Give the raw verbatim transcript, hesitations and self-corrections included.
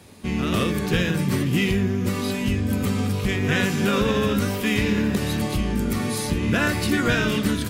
Of ten years, you can't know the fears that your elders